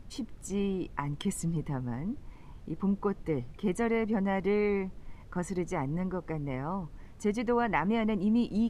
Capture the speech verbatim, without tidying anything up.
쉽지 않겠습니다만 이 봄꽃들 계절의 변화를 거스르지 않는 것 같네요. 제주도와 남해안은 이미 이